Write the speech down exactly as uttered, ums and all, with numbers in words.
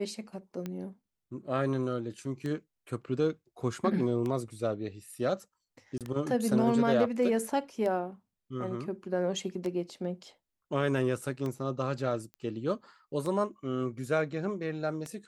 beşe katlanıyor. Aynen öyle. Çünkü köprüde koşmak inanılmaz güzel bir hissiyat. Biz bunu üç Tabii sene önce de normalde bir de yaptık. yasak ya. Hı Yani hı. köprüden o şekilde geçmek. Aynen, yasak insana daha cazip geliyor. O zaman ım, güzergahın belirlenmesi